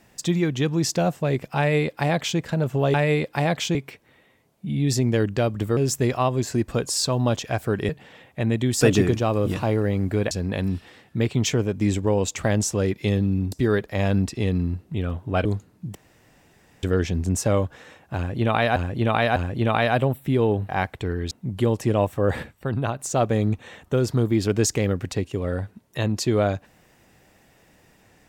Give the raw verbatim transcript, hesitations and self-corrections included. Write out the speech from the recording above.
Studio Ghibli stuff, like I, I actually kind of like, I, I actually like using their dubbed versions. They obviously put so much effort in it, and they do such they do. a good job of yeah. hiring good and, and making sure that these roles translate in spirit and in, you know, live versions. And so, uh, you know, I, uh, you know, I, uh, you know, I, I don't feel actors guilty at all for, for not subbing those movies or this game in particular. And to, uh,